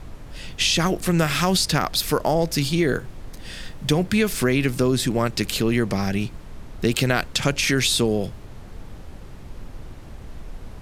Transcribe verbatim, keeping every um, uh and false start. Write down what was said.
Shout from the housetops for all to hear. Don't be afraid of those who want to kill your body. They cannot touch your soul.